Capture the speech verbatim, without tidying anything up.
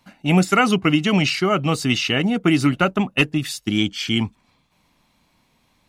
и мы сразу проведем еще одно совещание по результатам этой встречи.